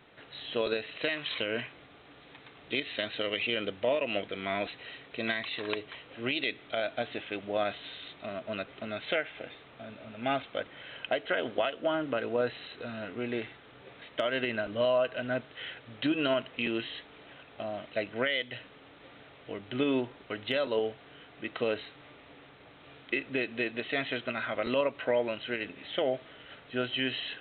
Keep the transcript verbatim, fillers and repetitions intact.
So the sensor, this sensor over here in the bottom of the mouse, can actually read it uh, as if it was uh, on a on a surface on, on the mouse pad. I tried white one, but it was uh, really stuttering a lot, and I do not use uh, like red or blue or yellow, because it, the, the the sensor is gonna have a lot of problems reading it. So just use